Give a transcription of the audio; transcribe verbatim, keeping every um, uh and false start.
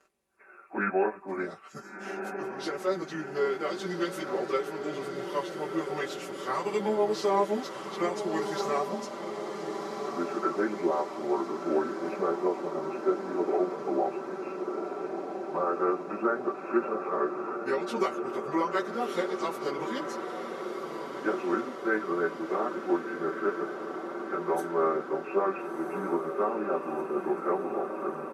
Goedemorgen, Corine. We zijn fijn dat u een de uitzending bent, vinden we altijd van onze gasten van burgemeesters vergaderen nog wel eens avonds. Het is laat geworden gisteravond. Dus het hele laat geworden voor je. Volgens mij was nog een stem die wat overbelast is. Maar uh, we zijn fris en guitig. Ja, want vandaag is toch een belangrijke dag, hè? Het aftellen begint. Ja, zo is het. negenennegentig dagen word je net zeggen. En dan, uh, dan zuist de Giro d'Italia door, door Gelderland. En